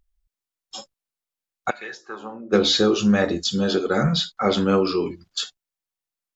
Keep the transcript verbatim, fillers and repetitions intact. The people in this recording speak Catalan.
Aquest és un dels seus mèrits més grans als meus ulls.